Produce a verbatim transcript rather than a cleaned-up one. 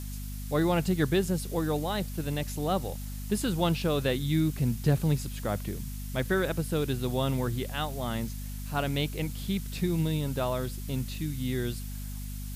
or you want to take your business or your life to the next level, this is one show that you can definitely subscribe to. My favorite episode is the one where he outlines how to make and keep two million dollars in two years